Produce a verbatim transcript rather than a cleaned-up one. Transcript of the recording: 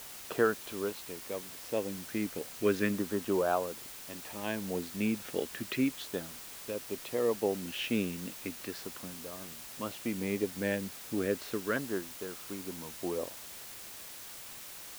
characteristic of the Southern people was individuality, and time was needful to teach them that the terrible machine, a disciplined army, must be made of men who had surrendered their freedom of will.